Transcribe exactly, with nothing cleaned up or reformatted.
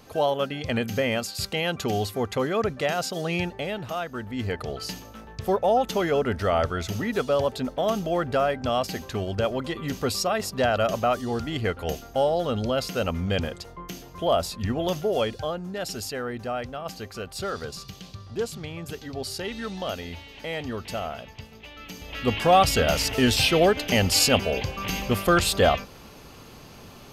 quality, and advanced scan tools for Toyota gasoline and hybrid vehicles. For all Toyota drivers, we developed an onboard diagnostic tool that will get you precise data about your vehicle, all in less than a minute. Plus, you will avoid unnecessary diagnostics at service. This means that you will save your money and your time. The process is short and simple. The first step,